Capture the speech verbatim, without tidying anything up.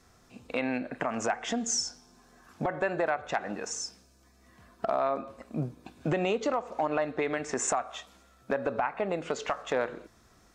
in transactions, but then there are challenges. Uh, the nature of online payments is such that the back-end infrastructure